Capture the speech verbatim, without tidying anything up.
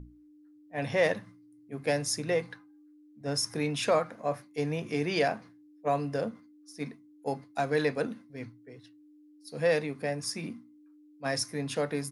And here you can select the screenshot of any area from the available web page. So here you can see my screenshot is